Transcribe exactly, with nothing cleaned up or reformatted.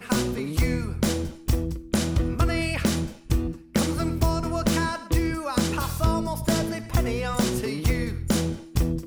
Time for you. Money comes and for the work I do. I pass almost every penny on to you.